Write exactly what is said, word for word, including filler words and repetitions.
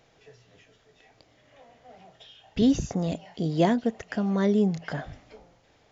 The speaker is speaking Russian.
песня ягодка малинка